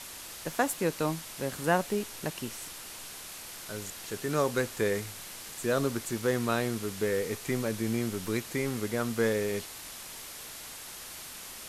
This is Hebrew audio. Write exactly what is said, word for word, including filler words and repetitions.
תפסתי אותו והחזרתי לכיס. אז שתינו הרבה תה, ציירנו בצבעי מים ובעטים עדינים ובריטים וגם ב...